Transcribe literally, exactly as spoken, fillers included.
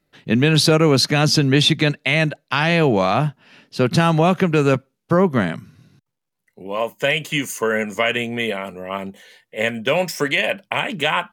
in Minnesota, Wisconsin, Michigan, and Iowa. So, Tom, welcome to the program. Well, thank you for inviting me on, Ron. And don't forget, I got